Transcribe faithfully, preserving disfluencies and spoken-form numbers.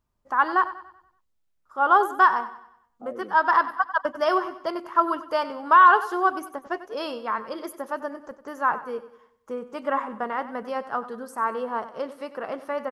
تعلق. خلاص بقى. ايوه. بتبقى بقى بفجأة بتلاقي واحد تاني تحول تاني، وما اعرفش هو بيستفاد ايه، يعني ايه الاستفادة ان انت تزع ت... ت- تجرح البني ادمة ديت او تدوس عليها، ايه الفكرة، ايه الفايدة